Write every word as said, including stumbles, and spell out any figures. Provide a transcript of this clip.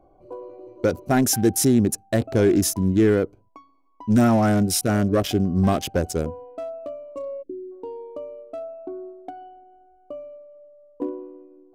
But thanks to the team at Echo Eastern Europe, now I understand Russian much better.